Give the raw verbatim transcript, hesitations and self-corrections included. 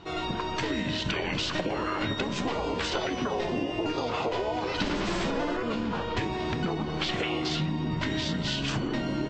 Please don't squirm. Those wolves I know will hold. No chance, this is true.